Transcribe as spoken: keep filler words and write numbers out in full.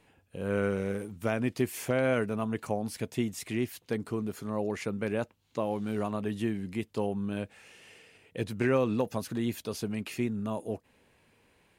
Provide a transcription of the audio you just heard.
Uh, Vanity Fair, den amerikanska tidskriften, kunde för några år sedan berätta om hur han hade ljugit om uh, ett bröllop. Han skulle gifta sig med en kvinna och